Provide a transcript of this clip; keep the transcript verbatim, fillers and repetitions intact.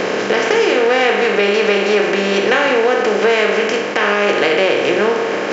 Last time you wear a bit baggy baggy a bit, now you want to wear a bit tight like that, you know.